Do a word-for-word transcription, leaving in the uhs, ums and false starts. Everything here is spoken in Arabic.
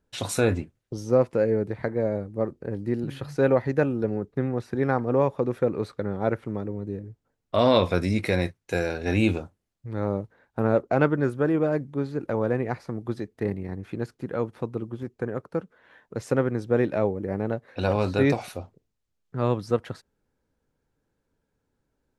الشخصية دي. بالظبط ايوه، دي حاجة بر... دي الشخصية الوحيدة اللي م- اتنين ممثلين عملوها وخدوا فيها الاوسكار، انا عارف المعلومة دي يعني. اه فدي كانت آه، غريبة. اه. انا انا بالنسبة لي بقى الجزء الاولاني احسن من الجزء التاني، يعني في ناس كتير قوي بتفضل الجزء التاني اكتر، بس انا بالنسبة لي الاول يعني انا. الأول ده شخصية. تحفة. اه بالظبط.